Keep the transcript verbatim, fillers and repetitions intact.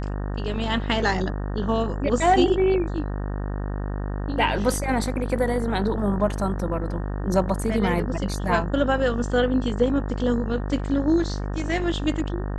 في جميع أنحاء العالم، اللي هو يا بصي. قلبي. لا بصي، انا شكلي كده لازم ادوق ممبار طنط برضو. ظبطي لي فلا- ميعاد، بصي، ماليش دعوه. فكله بقى بيبقى مستغرب انت ازاي ما بتكلهو ما بتكلهوش، انت ازاي مش بتاكليه.